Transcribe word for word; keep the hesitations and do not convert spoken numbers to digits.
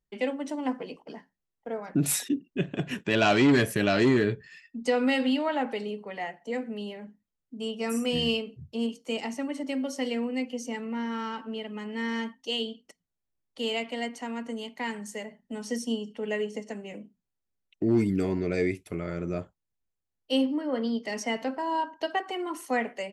Yo lloro mucho con las películas, pero bueno. Sí. Te la vives, te la vives. Yo me vivo la película, Dios mío. Sí. Dígame, este, hace mucho tiempo salió una que se llama Mi hermana Kate, que era que la chama tenía cáncer. No sé si tú la viste también. Uy, no, no la he visto, la verdad. Es muy bonita, o sea, toca, toca temas fuertes,